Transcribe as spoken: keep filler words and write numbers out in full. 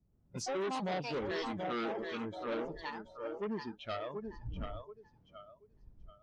A so small joke for inner soul. What is it, child? What is it, child? What is it, child?